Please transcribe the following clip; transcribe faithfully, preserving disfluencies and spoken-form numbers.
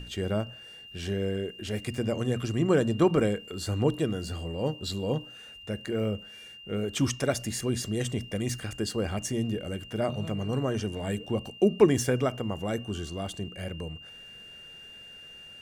včera, že, že aj keď teda oni akože mimoriadne dobre zhmotnené zlo, zlo tak či už teraz v tých svojich smiešných teniskách, v tej svojej haciende Elektra, uh-huh. on tam má normálne, že vlajku, ako úplný sedlák tam má vlajku, že zvláštnym erbom.